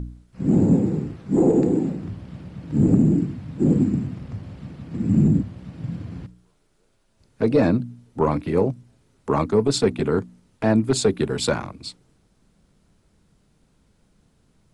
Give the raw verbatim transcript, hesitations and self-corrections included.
Again, bronchial, bronchovesicular, and vesicular sounds.